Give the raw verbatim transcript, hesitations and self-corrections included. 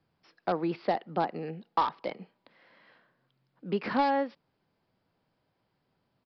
a reset button often. Because